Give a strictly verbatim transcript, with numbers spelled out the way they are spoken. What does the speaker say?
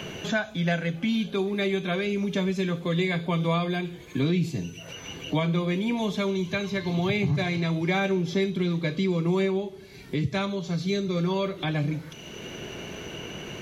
Y la repito una y otra vez, y muchas veces los colegas cuando hablan lo dicen. Cuando venimos a una instancia como esta a inaugurar un centro educativo nuevo, estamos haciendo honor a las riquezas